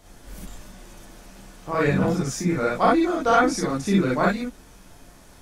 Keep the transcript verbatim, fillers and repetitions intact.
Oh yeah, no one's gonna see that. Why do you have Dynasty on T? Like, why do you